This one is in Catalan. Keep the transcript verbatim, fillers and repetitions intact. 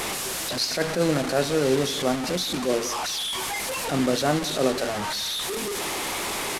Es tracta d'una casa de dues plantes i golfes, amb vessants a laterals.